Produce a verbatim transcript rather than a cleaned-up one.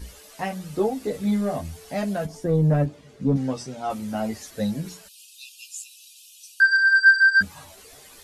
And don't get me wrong, I'm not saying that you mustn't have nice things.